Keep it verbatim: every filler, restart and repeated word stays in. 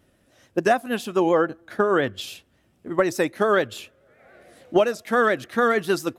The definition of the word courage. Everybody say courage. What is courage? Courage is the